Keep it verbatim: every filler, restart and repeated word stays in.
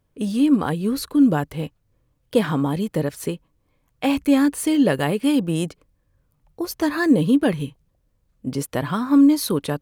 یہ مایوس کن بات ہے کہ ہماری طرف سے احتیاط سے لگائے گئے بیج اس طرح نہیں بڑھے جس طرح ہم نے سوچا تھا۔